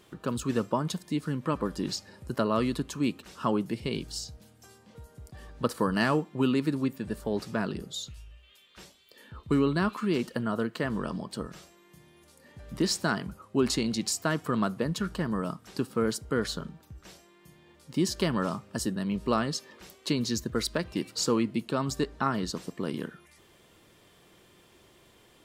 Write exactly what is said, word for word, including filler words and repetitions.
It comes with a bunch of different properties that allow you to tweak how it behaves. But for now, we'll leave it with the default values. We will now create another camera motor. This time, we'll change its type from adventure camera to first person. This camera, as the name implies, changes the perspective so it becomes the eyes of the player.